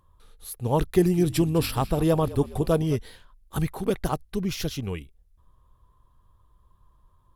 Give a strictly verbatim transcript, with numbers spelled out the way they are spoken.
স্নরকেলিংয়ের জন্য সাঁতারে আমার দক্ষতা নিয়ে আমি খুব একটা আত্মবিশ্বাসী নই।